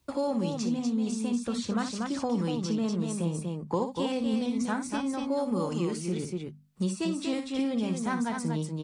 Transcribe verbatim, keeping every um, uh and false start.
ホームいち面に線と島式ホームいち面に線、合計に面さん線のホームを有する。にせんじゅうきゅうねんさんがつに